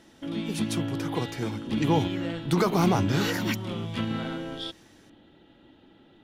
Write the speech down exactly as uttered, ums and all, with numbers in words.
저 못할 것 같아요. 이거 눈 감고 하면 안 돼요?